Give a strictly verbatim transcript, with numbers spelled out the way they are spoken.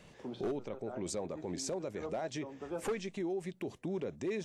Outra conclusão da Comissão da Verdade foi de que houve tortura desde